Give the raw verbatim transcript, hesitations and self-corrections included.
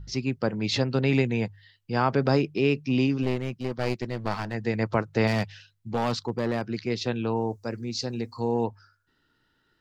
किसी की परमिशन तो नहीं लेनी है। यहाँ पे भाई एक लीव लेने के लिए भाई इतने बहाने देने पड़ते हैं। बॉस को पहले एप्लीकेशन लो, परमिशन लिखो।